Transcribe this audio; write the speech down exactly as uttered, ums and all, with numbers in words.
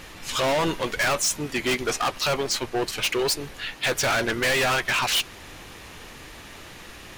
Frauen und Ärzten, die gegen das Abtreibungsverbot verstoßen, hätte eine mehrjährige Haft